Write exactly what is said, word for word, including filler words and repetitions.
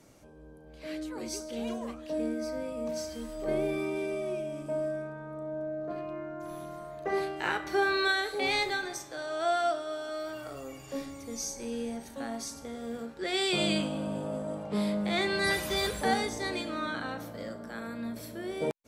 We stay like kids we used to be. I put my hand on the stove to see if I still bleed, and nothing hurts anymore. I feel kinda free.